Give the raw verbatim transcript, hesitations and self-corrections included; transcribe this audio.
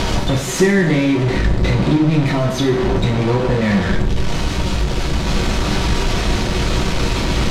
A serenade, an evening concert in the open air.